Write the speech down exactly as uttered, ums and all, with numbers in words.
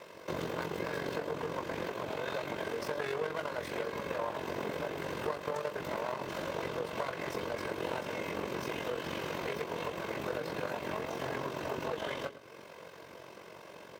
antes de ese grupo de familia, cuando se le devuelvan a la ciudad con trabajo, cuatro horas de trabajo en los parques, en las salidas, en los vecinos, ese comportamiento de la ciudad. Tenemos un grupo de